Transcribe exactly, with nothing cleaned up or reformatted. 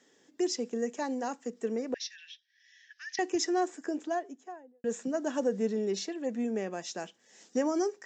Bir şekilde kendini affettirmeyi başarır. Ancak yaşanan sıkıntılar iki aile arasında daha da derinleşir ve büyümeye başlar. Leman'ın